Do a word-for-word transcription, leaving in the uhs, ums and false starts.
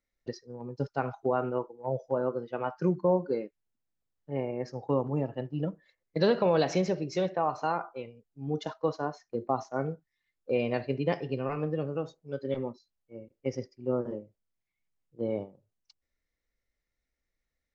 En el momento están jugando como un juego que se llama Truco, que eh, es un juego muy argentino. Entonces, como la ciencia ficción está basada en muchas cosas que pasan eh, en Argentina y que normalmente nosotros no tenemos eh, ese estilo de, de,